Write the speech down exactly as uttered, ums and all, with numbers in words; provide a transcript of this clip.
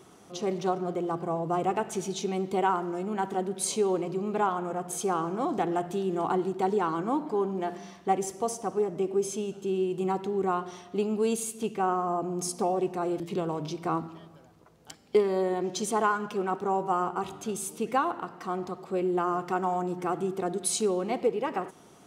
C'è il giorno della prova, i ragazzi si cimenteranno in una traduzione di un brano oraziano dal latino all'italiano con la risposta poi a dei quesiti di natura linguistica, storica e filologica. Eh, ci sarà anche una prova artistica accanto a quella canonica di traduzione per i ragazzi.